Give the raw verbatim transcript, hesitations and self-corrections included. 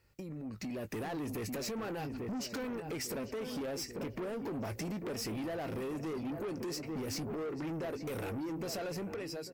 y multilaterales de esta semana buscan estrategias que puedan combatir y perseguir a las redes de delincuentes y así poder brindar herramientas a las empresas